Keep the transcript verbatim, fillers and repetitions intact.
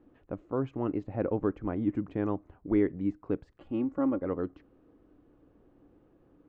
The first one is to head over to my YouTube channel where these clips came from. I've got over